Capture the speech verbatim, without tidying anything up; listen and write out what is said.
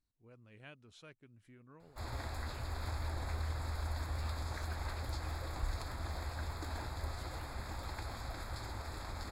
when they had the second funeral.